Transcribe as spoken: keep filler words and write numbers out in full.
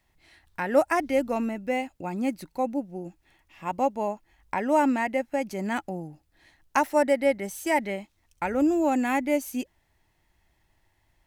alo aɖe gɔme be wòanye dukɔ bubu, habɔbɔ alo ame aɖe ƒe dzena o. Afɔɖeɖe ɖe sia ɖe alo nuwɔna aɖe si